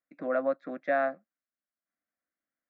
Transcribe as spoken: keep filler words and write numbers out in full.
थोड़ा बहुत सोचा,